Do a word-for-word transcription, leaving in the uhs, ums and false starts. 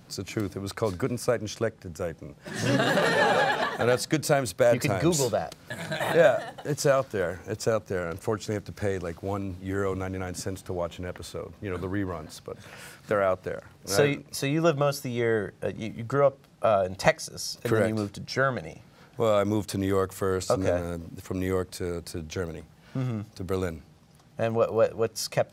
It's the truth. It was called Guten Zeiten, Schlechte Zeiten. And that's good times, bad times. You can Google that. Yeah, it's out there. It's out there. Unfortunately, you have to pay like one euro ninety-nine cents to watch an episode. You know, the reruns, but they're out there. So, I, you, so you live most of the year. Uh, you, you grew up uh, in Texas, and correct. Then you moved to Germany. Well, I moved to New York first, okay. and then uh, from New York to to Germany, mm-hmm. to Berlin. And what what what's kept